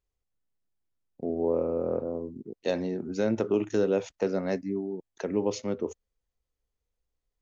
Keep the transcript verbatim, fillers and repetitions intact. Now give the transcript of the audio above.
و يعني زي انت بتقول كده لعب في كذا نادي وكان له بصمته.